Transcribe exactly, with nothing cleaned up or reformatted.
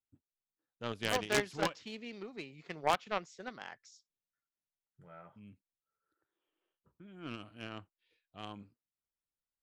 That was the oh, idea. There's it's a what... T V movie. You can watch it on Cinemax. Wow. Hmm. Yeah. Um.